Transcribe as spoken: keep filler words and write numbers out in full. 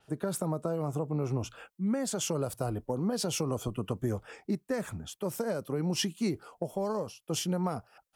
Δικά σταματάει ο ανθρώπινος νους. Μέσα σε όλα αυτά λοιπόν, μέσα σε όλο αυτό το τοπίο, οι τέχνες, το θέατρο, η μουσική, ο χορός, το σινεμά,